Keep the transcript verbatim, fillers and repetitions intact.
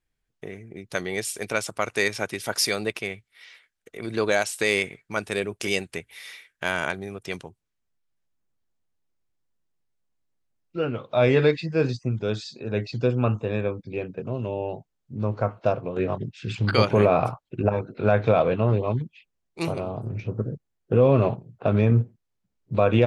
Eh, y también es, entra esa parte de satisfacción de que eh, lograste mantener un cliente ah, al mismo tiempo. Bueno, ahí el éxito es distinto, es, el éxito es mantener a un cliente, ¿no? No, no captarlo, digamos. Es un poco Correcto. la, la, la clave, ¿no? Digamos, para Ujú. nosotros. Pero bueno, también varía.